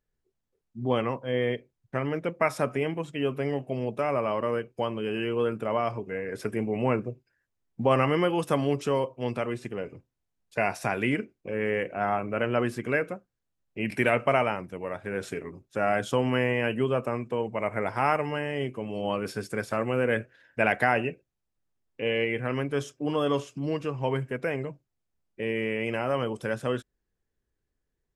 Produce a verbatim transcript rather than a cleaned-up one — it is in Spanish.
Bueno, eh, realmente pasatiempos que yo tengo como tal a la hora de cuando yo llego del trabajo, que ese tiempo muerto. Bueno, a mí me gusta mucho montar bicicleta. O sea, salir eh, a andar en la bicicleta y tirar para adelante, por así decirlo. O sea, eso me ayuda tanto para relajarme y como a desestresarme de, de la calle. Eh, y realmente es uno de los muchos hobbies que tengo. Eh, y nada, me gustaría saber.